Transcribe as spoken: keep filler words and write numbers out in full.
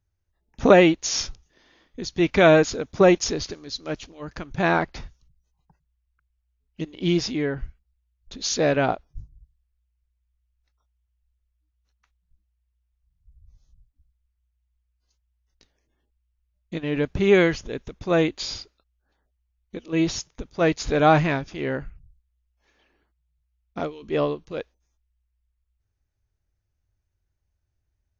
plates is because a plate system is much more compact and easier to set up. And it appears that the plates, at least the plates that I have here, I will be able to put